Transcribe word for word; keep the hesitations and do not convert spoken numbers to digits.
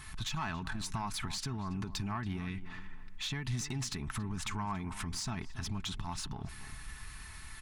The child, whose thoughts were still on the Thénardier, shared his instinct for withdrawing from sight as much as possible.